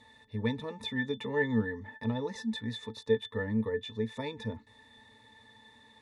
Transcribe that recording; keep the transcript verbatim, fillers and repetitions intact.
He went on through the drawing room, and I listened to his footsteps growing gradually fainter.